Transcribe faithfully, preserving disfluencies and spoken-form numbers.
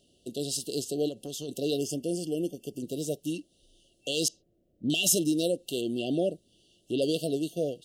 Entonces este, este güey le puso entre ella, dice, entonces lo único que te interesa a ti es más el dinero que mi amor. Y la vieja le dijo,